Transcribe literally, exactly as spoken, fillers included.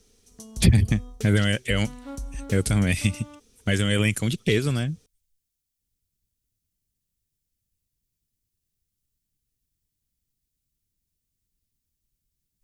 Mas é um, é um- eu também. Mas é um elencão de peso, né?